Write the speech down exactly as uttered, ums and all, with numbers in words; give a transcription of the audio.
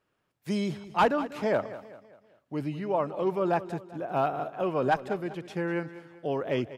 The I don't care whether you are an over-lacto, uh, over-lacto vegetarian or a